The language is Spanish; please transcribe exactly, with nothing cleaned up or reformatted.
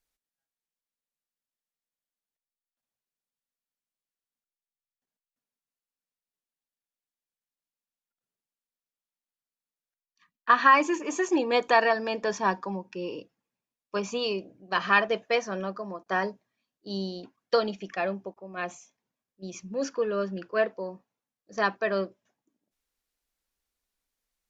Ajá, esa es, esa es mi meta realmente, o sea, como que, pues sí, bajar de peso, ¿no? Como tal, y tonificar un poco más mis músculos, mi cuerpo, o sea, pero